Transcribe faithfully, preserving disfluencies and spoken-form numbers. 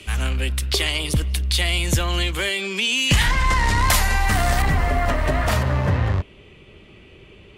I don't break the chains, but the chains only break me.